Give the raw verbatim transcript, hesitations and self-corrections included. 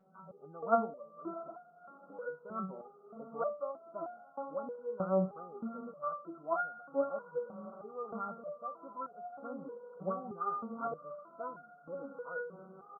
in the level wave check. For example, if Red Bull spent twenty-nine frames in the toxic water before exiting, he will have effectively expended twenty-nine out of his thirty hidden parts.